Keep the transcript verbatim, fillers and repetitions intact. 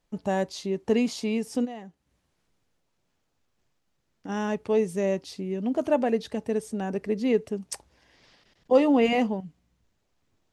Tá, tia. Triste isso, né? Ai, pois é, tia. Eu nunca trabalhei de carteira assinada, acredita? Foi um erro.